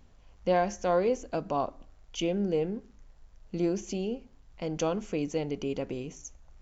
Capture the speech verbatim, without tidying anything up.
There Are stories about Jim Lim Liu Si and John Fraser in The Database